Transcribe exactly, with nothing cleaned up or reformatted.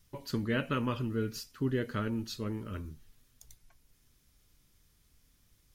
zum Gärtner machen willst, tu dir keinen Zwang an.